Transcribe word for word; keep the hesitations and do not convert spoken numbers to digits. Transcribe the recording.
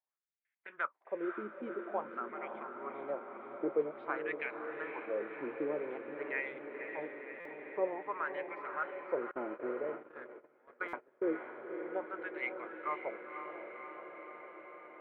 เป็นแบบคอมมิวนิตีที่ทุกคนสามารถเอาความรู้นี้เนี่ยคือไปใช้ด้วยกันได้หมดเลยผมคิดว่าอย่างเงี้ยยังไงความรู้ประมาณนี้ก็สามารถส่งต่อไปได้ก็อยากคือเริ่มต้นด้วยตัวเองก่อนก็ส่ง